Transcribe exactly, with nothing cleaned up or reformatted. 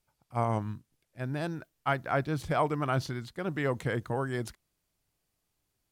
Um, and then I, I just held him and I said, it's going to be okay, Corgi. It's